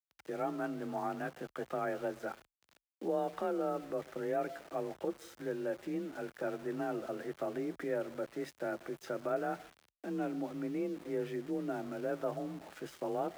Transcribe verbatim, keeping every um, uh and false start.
احتراما لمعاناة قطاع غزة. وقال بطريرك القدس للاتين الكاردينال الإيطالي بيير باتيستا بيتسابالا أن المؤمنين يجدون ملاذهم في الصلاة